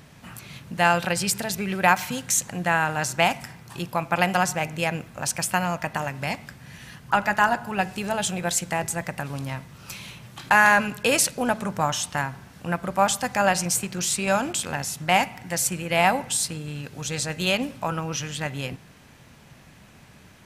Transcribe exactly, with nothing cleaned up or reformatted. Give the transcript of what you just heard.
dels registres bibliogràfics de les B E C, i quan parlem de les B E C diem les que estan en el catàleg B E C, el catàleg col·lectiu de les universitats de Catalunya. És una proposta, una proposta que les institucions, les B E C, decidireu si us és adient o no us és adient.